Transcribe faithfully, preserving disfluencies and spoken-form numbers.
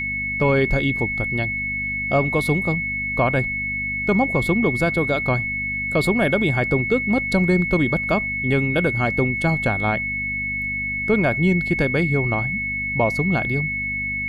Tôi thay y phục thật nhanh. Ông có súng không? Có đây. Tôi móc khẩu súng lục ra cho gã coi. Khẩu súng này đã bị Hải Tùng tước mất trong đêm tôi bị bắt cóc, nhưng đã được Hải Tùng trao trả lại. Tôi ngạc nhiên khi thấy bấy Hiếu nói, bỏ súng lại đi ông.